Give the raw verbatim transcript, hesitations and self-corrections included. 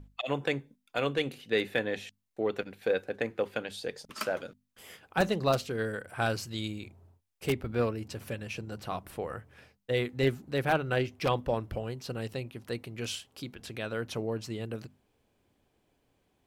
I don't think I don't think they finish fourth and fifth. I think they'll finish sixth and seventh. I think Leicester has the capability to finish in the top four. They they've they've had a nice jump on points, and I think if they can just keep it together towards the end of the